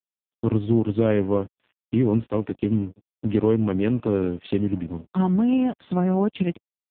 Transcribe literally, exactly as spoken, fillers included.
Рзу Рзаева, и он стал таким героем момента, всеми любимым. А мы, в свою очередь,